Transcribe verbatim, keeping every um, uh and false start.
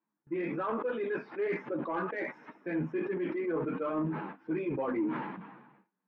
The example illustrates the context sensitivity of the term "free body".